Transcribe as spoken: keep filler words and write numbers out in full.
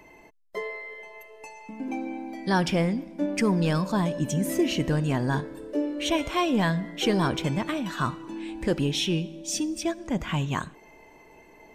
老陈种棉花已经四十多年了，晒太阳是老陈的爱好，特别是新疆的太阳。